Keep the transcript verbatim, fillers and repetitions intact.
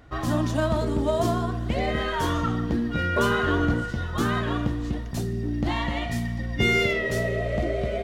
Don't trouble the war. Leave it alone. Why don't you, why don't you let it be?